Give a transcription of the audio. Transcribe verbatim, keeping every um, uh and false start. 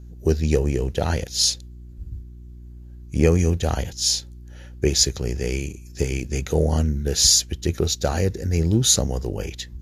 with yo-yo diets. Yo-yo diets. Basically, they, they, they go on this ridiculous diet and they lose some of the weight.